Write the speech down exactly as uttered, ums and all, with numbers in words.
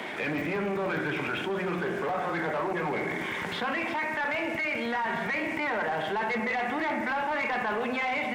Emitiendo desde sus estudios de Plaza de Cataluña nueve. Son exactamente las veinte horas. La temperatura en Plaza de Cataluña es